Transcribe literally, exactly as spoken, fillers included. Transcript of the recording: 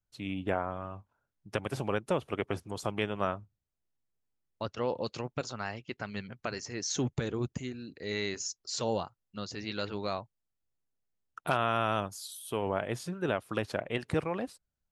y ya te metes en momentos porque pues no están viendo nada. Otro, otro personaje que también me parece súper útil es Sova. No sé si lo has jugado. Ah, Soba, ese es el de la flecha. ¿El qué rol es?